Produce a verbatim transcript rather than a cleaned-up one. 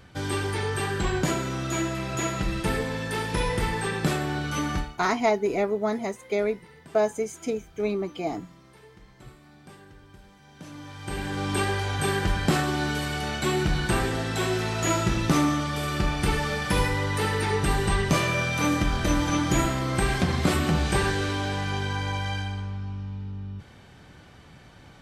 I had the everyone has scary Fuzzy's teeth dream again.